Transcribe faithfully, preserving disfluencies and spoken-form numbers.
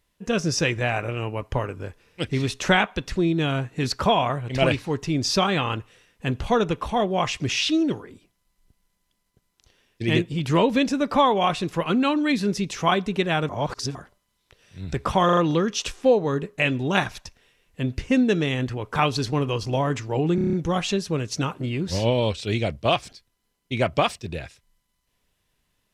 It doesn't say that. I don't know what part of the... He was trapped between uh, his car, a twenty fourteen Scion, and part of the car wash machinery. Did he and get... he drove into the car wash, and for unknown reasons, he tried to get out of the car. Mm. The car lurched forward and left and pinned the man to a causes one of those large rolling brushes when it's not in use. Oh, so he got buffed. He got buffed to death.